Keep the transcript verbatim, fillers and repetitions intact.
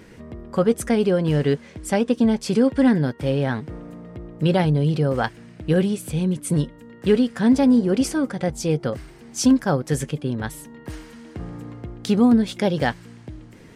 個別改良による最適な治療プランの提案。未来の医療はより精密に、より患者に寄り添う形へと進化を続けています。希望の光が